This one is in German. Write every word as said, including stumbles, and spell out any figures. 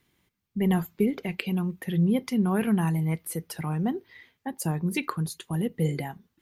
Wenn auf Bilderkennung trainierte neuronale Netze träumen, erzeugen sie kunstvolle Bilder.